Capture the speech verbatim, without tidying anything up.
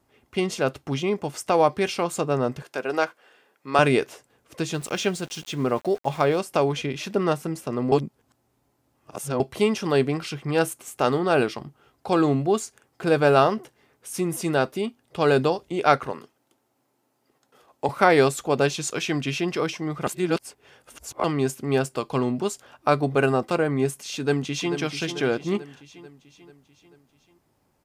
Pięć lat później powstała pierwsza osada na tych terenach, Marietta. W tysiąc osiemset trzecim roku Ohio stało się siedemnastym stanem łodowym. Do pięciu największych miast stanu należą Columbus, Cleveland, Cincinnati, Toledo i Akron. Ohio składa się z osiemdziesięciu ośmiu hrabiów, w jest miasto Columbus, a gubernatorem jest siedemdziesięciosześcioletni